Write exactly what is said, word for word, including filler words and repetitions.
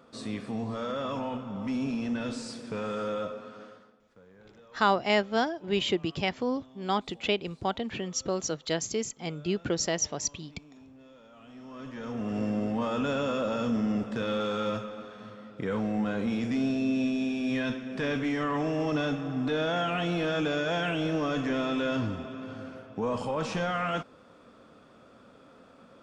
However, we should be careful not to trade important principles of justice and due process for speed.